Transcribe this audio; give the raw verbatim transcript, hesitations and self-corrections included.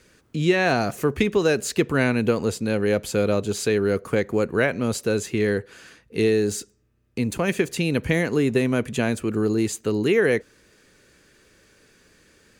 Yeah, for people that skip around and don't listen to every episode, I'll just say real quick what Ratmos does here is in twenty fifteen, apparently They Might Be Giants would release the lyric